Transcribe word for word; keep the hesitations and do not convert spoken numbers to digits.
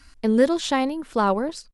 and little shining flowers?